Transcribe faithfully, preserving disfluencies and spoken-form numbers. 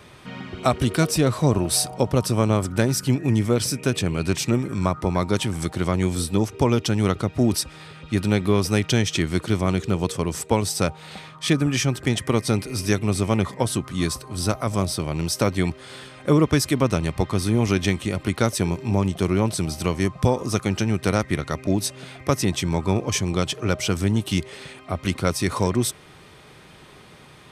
Aplikacja Horus, opracowana w Gdańskim Uniwersytecie Medycznym, ma pomagać w wykrywaniu wznów po leczeniu raka płuc, jednego z najczęściej wykrywanych nowotworów w Polsce. siedemdziesiąt pięć procent zdiagnozowanych osób jest w zaawansowanym stadium. Europejskie badania pokazują, że dzięki aplikacjom monitorującym zdrowie po zakończeniu terapii raka płuc pacjenci mogą osiągać lepsze wyniki. Aplikację Horus